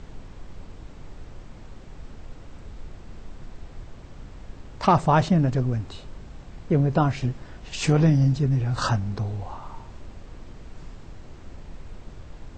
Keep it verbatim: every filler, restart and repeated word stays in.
他发现了这个问题，因为当时学楞严经的人很多啊。